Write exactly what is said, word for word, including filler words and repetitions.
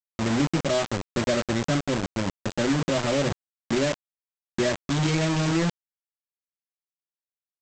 de mucho trabajo, se caracterizan por, por ser muy trabajadores. Y aquí llegan ellos